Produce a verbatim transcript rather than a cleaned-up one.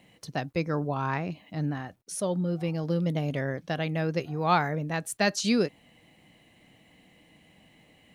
to that bigger why and that soul moving illuminator that I know that you are. I mean, that's, that's you.